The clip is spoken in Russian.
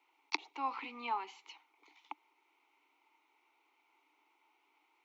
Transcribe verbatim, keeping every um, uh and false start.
Что охренелость?